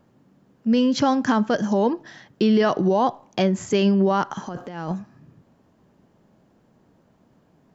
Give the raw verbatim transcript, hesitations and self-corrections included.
Min Chong Comfort Home Elliot Walk and Seng Wah Hotel